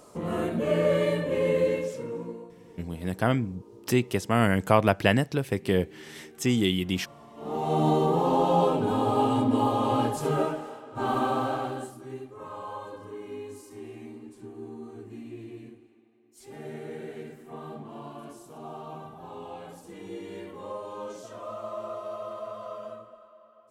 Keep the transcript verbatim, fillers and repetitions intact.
Oui, il y en a quand même, tu sais, quasiment un quart de la planète, là, fait que, tu sais, il y, y a des choses.